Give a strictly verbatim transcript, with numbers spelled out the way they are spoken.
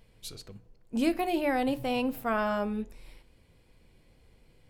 system? You're going to hear anything from